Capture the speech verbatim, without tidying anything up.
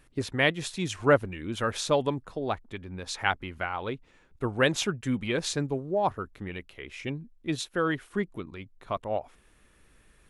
His Majesty's revenues are seldom collected in this happy valley, the rents are dubious, and the water communication is very frequently cut off.